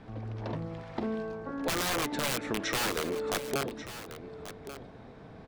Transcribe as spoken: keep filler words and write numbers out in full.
When I retired from training, I bought training.